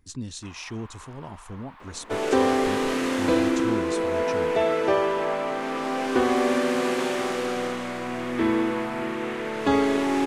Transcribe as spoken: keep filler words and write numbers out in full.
business is sure to fall off from what respect are tools for the children.